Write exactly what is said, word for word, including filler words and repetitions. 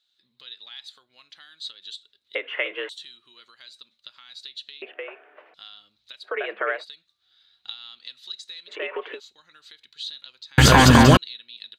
but it lasts for one turn, so it just it, it changes to whoever has the, the highest H P. H P. Um, that's pretty interesting. Um, inflicts damage equal to four hundred fifty percent of attacks on one enemy and